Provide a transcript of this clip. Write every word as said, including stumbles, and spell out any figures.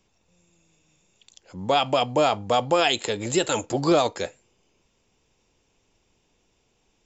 баба бабайка где там пугалка?